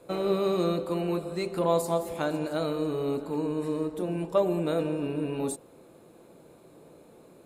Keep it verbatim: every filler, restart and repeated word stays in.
عنكم الذكر صفحا أن كنتم قوما مسلمين.